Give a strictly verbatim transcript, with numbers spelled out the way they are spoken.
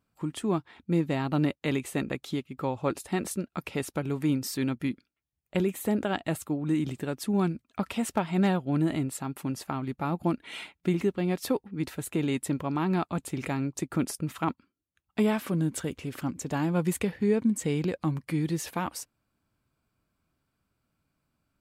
Kultur med værterne Alexander Kirkegaard Holst Hansen og Kasper Lovén Sønderby. Alexandra er skolet i litteraturen, og Kasper han er rundet af en samfundsfaglig baggrund, hvilket bringer to vidt forskellige temperamenter og tilgange til kunsten frem. Og jeg har fundet tre klip frem til dig, hvor vi skal høre dem tale om Goethes Faust.